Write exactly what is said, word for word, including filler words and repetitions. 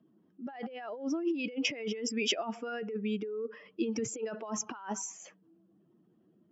But there are also hidden treasures which offer the window into Singapore's past.